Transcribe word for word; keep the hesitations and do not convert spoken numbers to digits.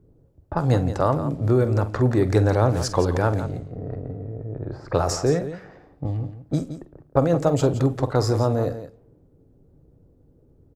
Pamiętam, byłem na próbie generalnej z kolegami z klasy i pamiętam, że był pokazywany